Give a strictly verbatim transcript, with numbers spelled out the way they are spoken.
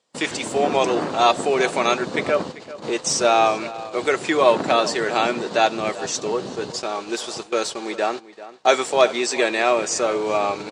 fifty-four model uh, Ford F one hundred pickup. It's um, I've got a few old cars here at home that Dad and I have restored, but um, this was the first one we done over five years ago now. So um,